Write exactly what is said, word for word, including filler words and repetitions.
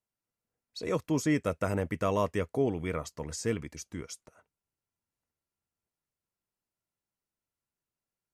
Se johtuu siitä, että hänen pitää laatia kouluvirastolle selvitystyöstään.